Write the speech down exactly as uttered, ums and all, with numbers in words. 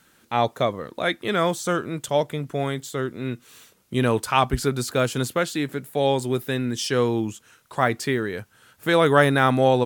I'll cover. Like, you know, certain talking points, certain, you know, topics of discussion, especially if it falls within the show's criteria. I feel like right now I'm all